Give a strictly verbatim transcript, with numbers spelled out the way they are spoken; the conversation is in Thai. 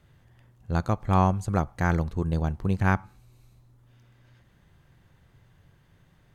แล้วก็พร้อมสำหรับการลงทุนในวันพรุ่งนี้ครับ